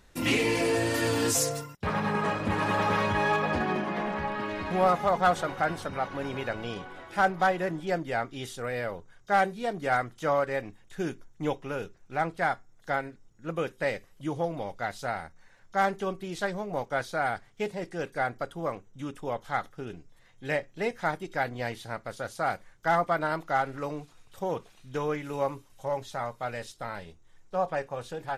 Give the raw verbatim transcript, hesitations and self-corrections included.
หัวข้อข่าวสำคัญสำหรับมื้อนี้มีดังนี้ท่านไบเดนเยี่ยมยามอิสราเอลการเยี่ยมยามจอร์แดนถูกยกเลิกหลังจากการระเบิดแตกอยู่ห้องหมอกาซาการโจมตีใส่ห้องหมอกาซาเฮ็ดให้เกิดการประท้วงอยู่ทั่วภาคพื้นและเลขาธิการใหญ่สหประชาชาติกล่าวประณามการลงโทษโดยรวมของชาวปาเลสไตน์ต่อไปขอเชิญท่าน